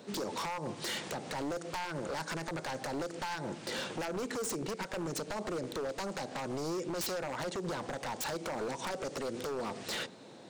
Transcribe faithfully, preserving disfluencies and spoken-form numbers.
เกี่ยวข้องกับการเลือกตั้งและคณะกรรมการการเลือกตั้งเหล่านี้คือสิ่งที่พรรคการเมืองจะต้องเตรียมตัวตั้งแต่ตอนนี้ไม่ใช่รอให้ทุกอย่างประกาศใช้ก่อนแล้วค่อยไปเตรียมตัว